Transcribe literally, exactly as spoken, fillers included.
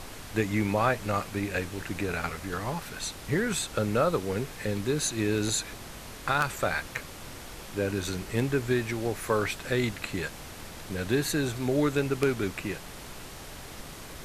that you might not be able to get out of your office. Here's another one, and this is I FAC. That is an individual first aid kit. Now this is more than the boo-boo kit.